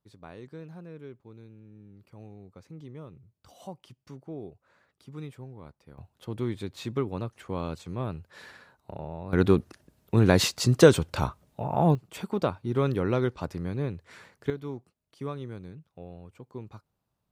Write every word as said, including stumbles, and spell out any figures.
그래서 맑은 하늘을 보는 경우가 생기면 더 기쁘고 기분이 좋은 것 같아요. 저도 이제 집을 워낙 좋아하지만 어, 그래도 오늘 날씨 진짜 좋다, 어, 최고다 이런 연락을 받으면은 그래도 기왕이면은 어, 조금 밖